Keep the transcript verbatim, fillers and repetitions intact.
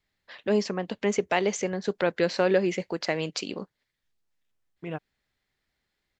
Los instrumentos principales tienen sus propios solos y se escucha bien chivo. Mira,